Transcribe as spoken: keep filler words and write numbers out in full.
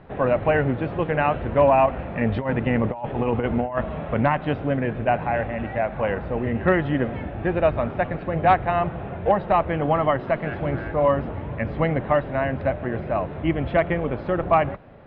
For that player who's just looking out to go out and enjoy the game of golf a little bit more, but not just limited to that higher handicap player. So we encourage you to visit us on second swing dot com or stop into one of our Second Swing stores and swing the Carson iron set for yourself. Even check in with a certified